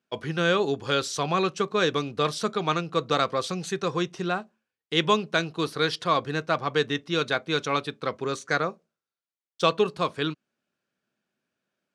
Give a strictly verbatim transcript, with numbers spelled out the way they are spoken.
ଅଭିନୟ ଉଭୟ ସମାଲୋଚକ ଏବଂ ଦର୍ଶକମାନଙ୍କ ଦ୍ୱାରା ପ୍ରଶଂସିତ ହୋଇଥିଲା ଏବଂ ତାଙ୍କୁ ଶ୍ରେଷ୍ଠ ଅଭିନେତା ଭାବେ ଦ୍ୱିତୀୟ ଜାତୀୟ ଚଳଚ୍ଚିତ୍ର ପୁରସ୍କାର, ଚତୁର୍ଥ ଫିଲ୍ମ